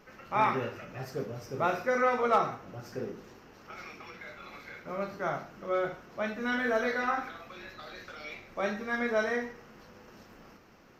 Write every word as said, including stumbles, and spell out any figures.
हाँ भास्कर भास्कर भास्कर राव बोला. भास्कर नमस्कार. पंचनामे झाले का? पंचनामे झाले?